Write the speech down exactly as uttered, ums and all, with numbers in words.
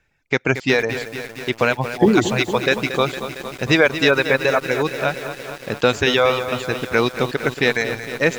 ¿Qué prefieres? Y ponemos como casos hipotéticos. Es divertido, depende de la pregunta. Entonces yo, no sé, te pregunto, ¿qué prefieres? ¿Esto